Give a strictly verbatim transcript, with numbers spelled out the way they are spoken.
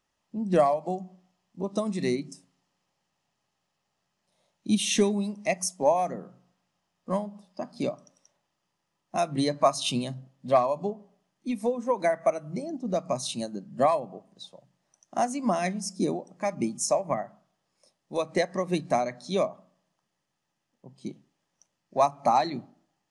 em Drawable, botão direito, e Show in Explorer. Pronto, está aqui, ó. Abri a pastinha Drawable e vou jogar para dentro da pastinha Drawable, pessoal, as imagens que eu acabei de salvar. Vou até aproveitar aqui, ó, o quê? O atalho